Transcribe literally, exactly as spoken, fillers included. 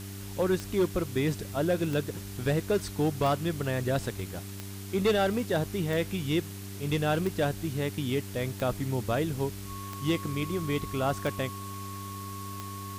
और इसके ऊपर बेस्ड अलग अलग व्हीकल्स को बाद में बनाया जा सकेगा। इंडियन आर्मी चाहती है कि ये इंडियन आर्मी चाहती है कि ये टैंक काफ़ी मोबाइल हो। ये एक मीडियम वेट क्लास का टैंक